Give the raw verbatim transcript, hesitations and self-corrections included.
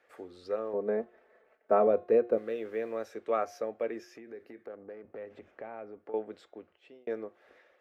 fusão, né? Tava até também vendo uma situação parecida aqui também, perto de casa, o povo discutindo.